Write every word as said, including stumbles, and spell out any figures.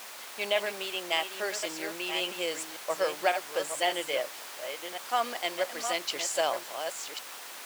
You're never meeting that person, you're meeting his or her representative. Come and represent yourself.